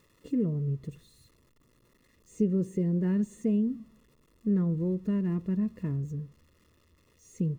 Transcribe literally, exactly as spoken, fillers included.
quilômetros. Se você andar cem, não voltará para casa. Simples.